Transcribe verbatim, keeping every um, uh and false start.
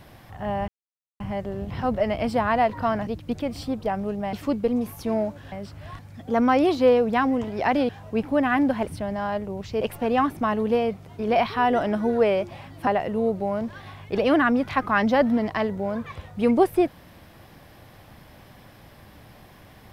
الحب انه اجي على الكون بكل شيء بيعملوه المال، يفوت بالميسيون لما يجي ويعمل يقرر ويكون عنده هالسيونال وشيء اكسبيرينس مع الاولاد، يلاقي حاله انه هو فلق قلوبهم، يلاقيهم عم يضحكوا عن جد من قلبهم، بينبسط.